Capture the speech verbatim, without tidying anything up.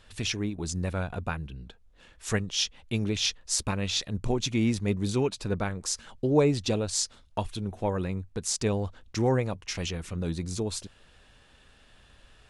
fishery was never abandoned. French, English, Spanish and Portuguese made resort to the banks, always jealous, often quarrelling, but still drawing up treasure from those exhausted